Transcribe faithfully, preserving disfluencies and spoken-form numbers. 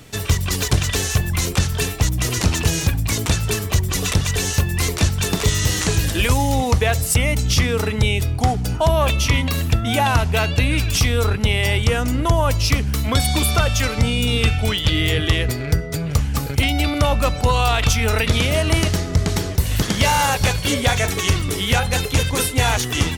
Любят все чернику очень, ягоды чернее ночи. Мы с куста чернику ели и немного почернели. Ягодки, ягодки, ягодки вкусняшки,